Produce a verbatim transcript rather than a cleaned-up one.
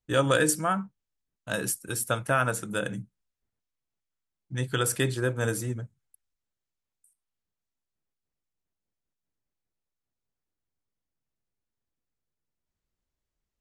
يلا اسمع. است- استمتعنا صدقني. نيكولاس كيدج ده ابن لذينه.